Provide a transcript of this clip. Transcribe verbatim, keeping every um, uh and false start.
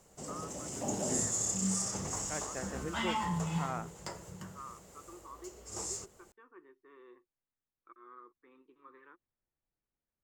हाँ, मतलब जैसे अच्छा, अच्छा, बिल्कुल। हाँ, हाँ, तो तुम हॉबी के लिए भी कुछ करते हो क्या जैसे अ, पेंटिंग वगैरह?